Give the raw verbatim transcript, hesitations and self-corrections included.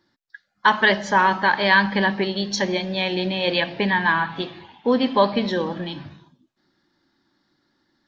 Apprezzata è anche la pelliccia di agnelli neri appena nati o di pochi giorni.